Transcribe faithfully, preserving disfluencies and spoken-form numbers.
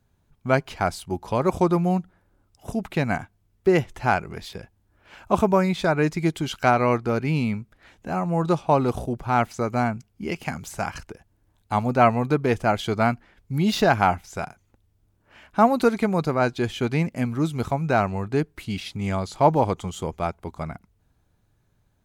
و کسب و کار خودمون خوب که نه بهتر بشه. آخه با این شرایطی که توش قرار داریم در مورد حال خوب حرف زدن یکم سخته، اما در مورد بهتر شدن میشه حرف زد. همونطوری که متوجه شدین امروز میخوام در مورد پیش نیازها باهاتون صحبت بکنم.